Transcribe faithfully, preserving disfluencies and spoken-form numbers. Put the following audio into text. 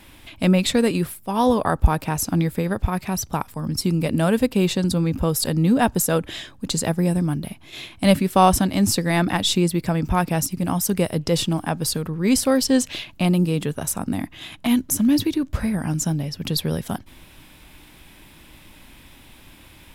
And make sure that you follow our podcast on your favorite podcast platform so you can get notifications when we post a new episode, which is every other Monday. And if you follow us on Instagram at She Is Becoming Podcast, you can also get additional episode resources and engage with us on there. And sometimes we do prayer on Sundays, which is really fun.